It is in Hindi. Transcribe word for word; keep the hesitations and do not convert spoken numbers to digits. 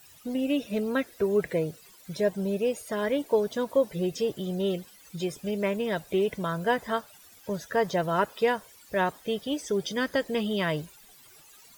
मेरी हिम्मत टूट गई जब मेरे सारे कोचों को भेजे ईमेल जिसमें मैंने अपडेट मांगा था, उसका जवाब क्या प्राप्ति की सूचना तक नहीं आई।